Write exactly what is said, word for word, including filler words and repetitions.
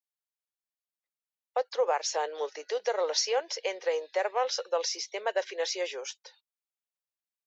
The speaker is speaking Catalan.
Pot trobar-se en multitud de relacions entre intervals del sistema d'afinació just.